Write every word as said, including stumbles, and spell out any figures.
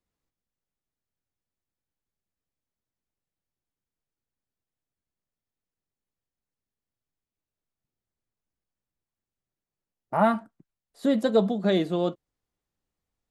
啊，所以这个不可以说